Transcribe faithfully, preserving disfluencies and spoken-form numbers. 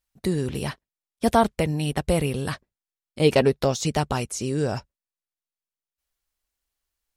tyyliä ja tartten niitä perillä, eikä nyt oo sitä paitsi yö.